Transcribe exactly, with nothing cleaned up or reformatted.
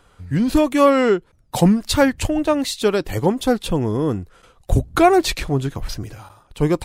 윤석열 검찰총장 시절에 대검찰청은 국간을 지켜본 적이 없습니다. 저희가